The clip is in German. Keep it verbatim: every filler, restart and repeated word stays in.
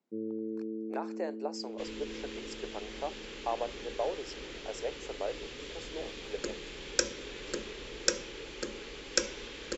Nach der Entlassung aus britischer Kriegsgefangenschaft arbeitete Baudissin als Rechtsanwalt in Gütersloh und Lübeck.